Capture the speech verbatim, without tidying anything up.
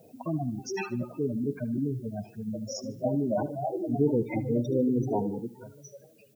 kwamamaza abakorera muri kaminuza ya Pennsylvania muri Leta Zunze Ubumwe za Amerika